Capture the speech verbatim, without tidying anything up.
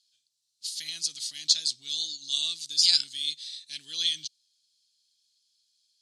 fans of the franchise will love this yeah. movie and really enjoy